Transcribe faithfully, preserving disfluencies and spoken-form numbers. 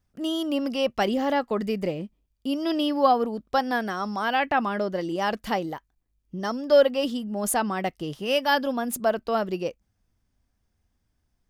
Company ನಿಮ್ಗೆ ಪರಿಹಾರ ಕೊಡ್ದಿದ್ರೆ, ಇನ್ನು ನೀವು ಅವ್ರ್ ಉತ್ಪನ್ನನ ಮಾರಾಟ ಮಾಡೋದ್ರಲ್ಲಿ ಅರ್ಥ ಇಲ್ಲ. ನಮ್ದೋರ್ಗೆ ಹೀಗ್ ಮೋಸ ಮಾಡಕ್ಕೆ ಹೇಗಾದ್ರೂ ಮನ್ಸ್ ಬರತ್ತೋ ಅವ್ರಿಗೆ!